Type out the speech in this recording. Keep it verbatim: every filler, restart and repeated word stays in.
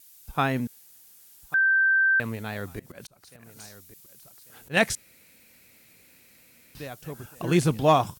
Time. Family and I are big Red Sox fans. Family and I are big Red Sox fans. The next day, October. Elisa Bloch